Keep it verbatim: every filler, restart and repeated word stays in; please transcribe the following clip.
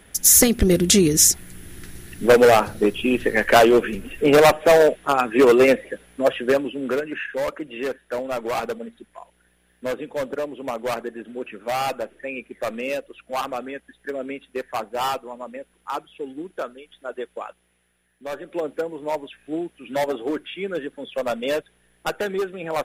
Sempre Mero Dias. Vamos lá, Letícia, Cacá e ouvintes. Em relação à violência, nós tivemos um grande choque de gestão na Guarda Municipal. Nós encontramos uma guarda desmotivada, sem equipamentos, com armamento extremamente defasado, um armamento absolutamente inadequado. Nós implantamos novos fluxos, novas rotinas de funcionamento, até mesmo em relação